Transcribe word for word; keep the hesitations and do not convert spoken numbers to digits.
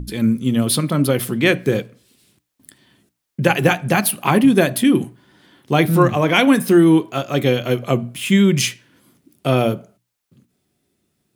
And, you know, sometimes I forget that that, that that's, I do that too. Like for, mm. like I went through a, like a, a, a huge, uh,